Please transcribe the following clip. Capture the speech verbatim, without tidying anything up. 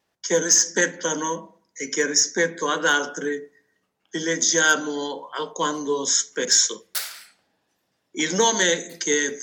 che rispettano e che rispetto ad altri li leggiamo alquanto spesso. Il nome che